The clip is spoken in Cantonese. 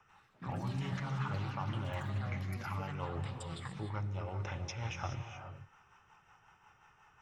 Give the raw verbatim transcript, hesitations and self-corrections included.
我依家喺粉嶺裕泰路，附近有停車場